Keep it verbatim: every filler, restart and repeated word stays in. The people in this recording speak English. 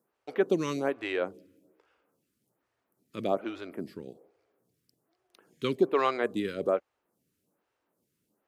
Don't get the wrong idea about who's in control. Don't get the wrong idea about